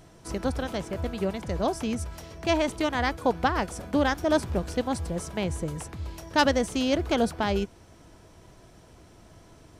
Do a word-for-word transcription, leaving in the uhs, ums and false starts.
doscientos treinta y siete millones de dosis que gestionará COVAX durante los próximos tres meses. Cabe decir que los países